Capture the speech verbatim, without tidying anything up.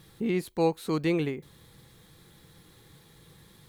He spoke soothingly.